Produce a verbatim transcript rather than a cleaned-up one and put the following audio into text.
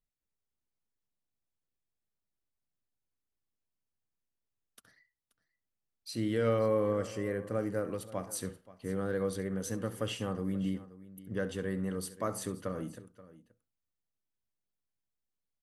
Sì, io sceglierei tutta la vita lo spazio, che è una delle cose che mi ha sempre affascinato, quindi viaggerei nello spazio tutta la vita.